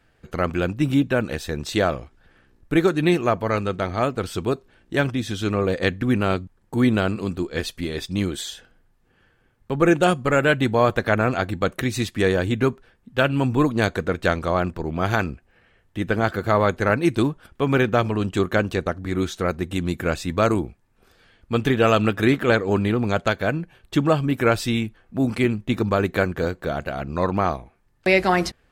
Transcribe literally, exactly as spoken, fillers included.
keterampilan tinggi dan esensial. Berikut ini laporan tentang hal tersebut yang disusun oleh Edwina Guinan untuk S B S News. Pemerintah berada di bawah tekanan akibat krisis biaya hidup dan memburuknya keterjangkauan perumahan. Di tengah kekhawatiran itu, pemerintah meluncurkan cetak biru strategi migrasi baru. Menteri Dalam Negeri Claire O'Neil mengatakan jumlah migrasi mungkin dikembalikan ke keadaan normal. We are going to